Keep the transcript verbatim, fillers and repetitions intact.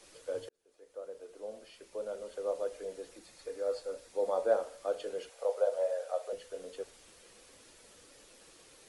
pe aceste sectoare de drum și până nu se va face o investiție serioasă vom avea aceleși probleme atunci când încep.